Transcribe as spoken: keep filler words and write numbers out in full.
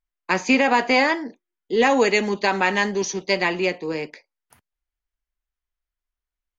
Hasiera batean, lau eremutan banandu zuten aliatuek.